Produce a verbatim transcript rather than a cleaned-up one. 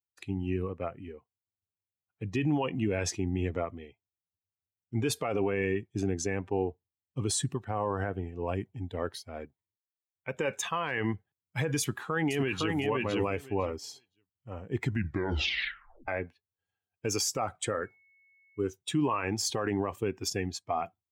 asking you about you. I didn't want you asking me about me. And this, by the way, is an example of a superpower having a light and dark side. At that time, I had this recurring this image recurring of what image my of life was. Uh, it could be best as a stock chart with two lines starting roughly at the same spot.